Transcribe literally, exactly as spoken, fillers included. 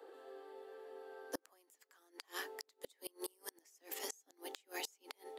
The points of contact between you and the surface on which you are seated